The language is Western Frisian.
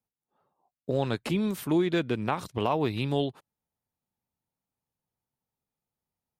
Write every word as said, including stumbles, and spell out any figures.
Oan 'e Kym floeide de nachtblauwe himel